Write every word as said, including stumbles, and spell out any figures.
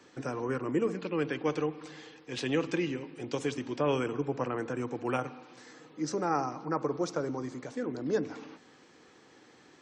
del Gobierno. En mil novecientos noventa y cuatro, el señor Trillo, entonces diputado del Grupo Parlamentario Popular, hizo una, una propuesta de modificación, una enmienda.